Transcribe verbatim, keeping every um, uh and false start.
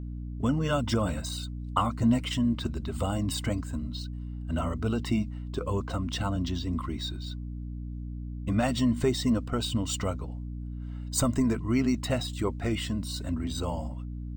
When we are joyous, our connection to the divine strengthens and our ability to overcome challenges increases. Imagine facing a personal struggle, something that really tests your patience and resolve.